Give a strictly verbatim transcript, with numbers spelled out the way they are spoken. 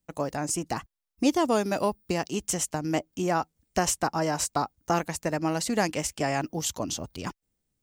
tarkoitan sitä, mitä voimme oppia itsestämme ja tästä ajasta tarkastelemalla sydänkeskiajan uskonsotia.